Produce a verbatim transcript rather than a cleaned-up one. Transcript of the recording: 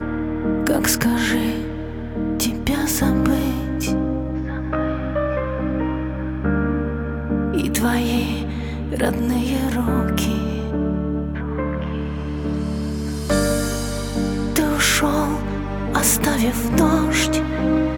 Как скажи, тебя забыть и твои родные руки. Ты ушел, оставив дождь.